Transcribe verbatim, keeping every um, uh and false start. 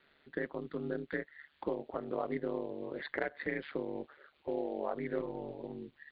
contundente cuando ha habido scratches o, o ha habido